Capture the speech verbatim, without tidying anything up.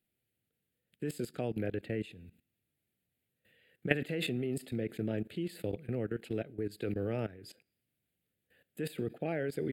This is called meditation. Meditation means to make the mind peaceful in order to let wisdom arise. This requires that we